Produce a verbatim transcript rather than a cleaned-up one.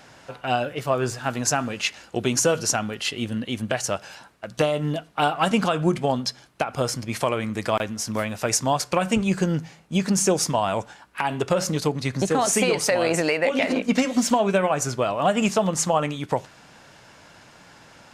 Uh, if I was having a sandwich or being served a sandwich, even even better, then uh, I think I would want that person to be following the guidance and wearing a face mask. But I think you can you can still smile, and the person you're talking to can you still can't see, see your it smile. so easily. Well, you can, you? People can smile with their eyes as well, and I think if someone's smiling at you properly.